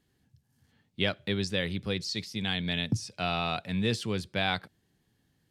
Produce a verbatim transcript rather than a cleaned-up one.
Yep, it was there. He played sixty-nine minutes, uh, and this was back